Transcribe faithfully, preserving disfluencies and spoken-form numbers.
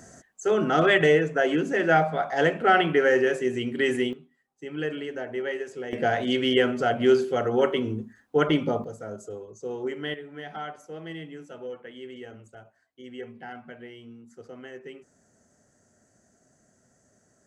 So nowadays, the usage of uh, electronic devices is increasing. Similarly, the devices like uh, E V Ms are used for voting voting purpose also. So we may we may heard so many news about uh, E V Ms, uh, E V M tampering, so so many things.